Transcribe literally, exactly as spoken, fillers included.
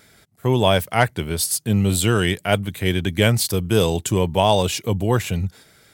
Pro-life activists in Missouri advocated against a bill to abolish abortion